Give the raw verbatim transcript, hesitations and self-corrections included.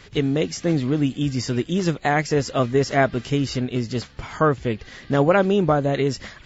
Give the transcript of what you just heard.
It makes things really easy. So the ease of access of this application is just perfect. Now, what I mean by that is